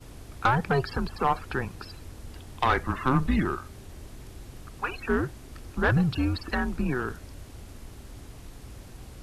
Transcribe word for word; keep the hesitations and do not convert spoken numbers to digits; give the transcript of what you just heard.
I'd like some soft drinks. I prefer beer. Waiter, lemon juice and beer.